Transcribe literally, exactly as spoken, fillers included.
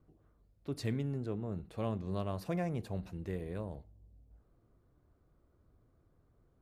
또 재밌는 점은 저랑 누나랑 성향이 정반대예요.